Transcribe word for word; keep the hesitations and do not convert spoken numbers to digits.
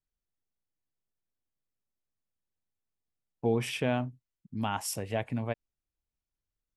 Poxa, massa, já que não vai.